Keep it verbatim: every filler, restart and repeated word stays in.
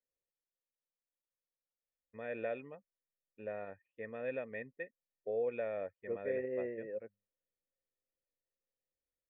¿Gema del alma, la gema de la mente o la Creo gema del espacio? que re-